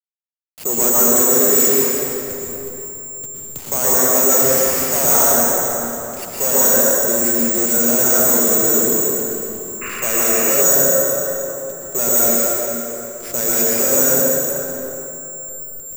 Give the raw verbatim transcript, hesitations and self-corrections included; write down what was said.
So what I do